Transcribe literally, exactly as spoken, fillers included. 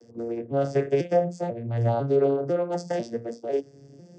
Com certeza, sabe, mas ela durou, durou bastante depois foi.